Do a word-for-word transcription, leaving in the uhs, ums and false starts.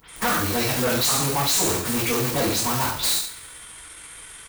Apparently they had learned something of my story from the adjoining bays of my house.